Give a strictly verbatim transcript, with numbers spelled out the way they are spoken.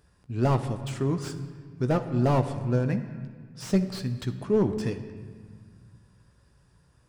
Love of truth without love of learning sinks into cruelty.